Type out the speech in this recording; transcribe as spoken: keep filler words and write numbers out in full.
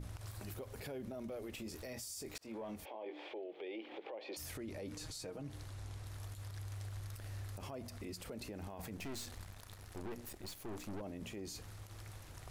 You've got the code number, which is S six one five four B. The price is three eight seven. The height is twenty and a half inches. The width is forty-one inches.